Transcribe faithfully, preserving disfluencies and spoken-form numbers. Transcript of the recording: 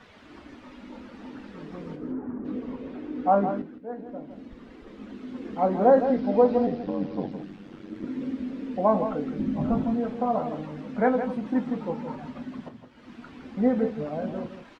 Al pogođeni su tu. Ovamo kad je. A kako nije stala? Krenuti su tri puta. Nije bitno, ajde.